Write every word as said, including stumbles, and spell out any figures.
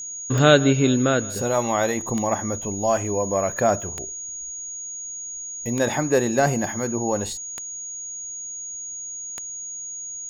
هذه المادة. السلام عليكم ورحمة الله وبركاته. إن الحمد لله نحمده ونستعينه